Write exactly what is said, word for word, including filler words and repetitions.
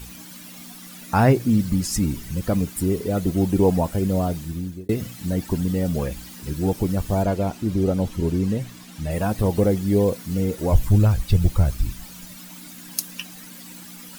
I E B C nĩ kamĩtĩ yathugũndirwo mwaka-inĩ wa ngiri igĩrĩ na ikũmi na ĩmwe nĩguo kũnyabaraga ithurano bũrũri-inĩ na ĩratongoragio nĩ Wafula Chebukati.